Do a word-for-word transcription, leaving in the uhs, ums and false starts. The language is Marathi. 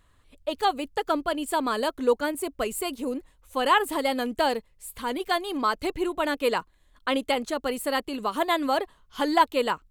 एका वित्त कंपनीचा मालक लोकांचे पैसे घेऊन फरार झाल्यानंतर स्थानिकांनी माथेफिरूपणा केला आणि त्यांच्या परिसरातील वाहनांवर हल्ला केला.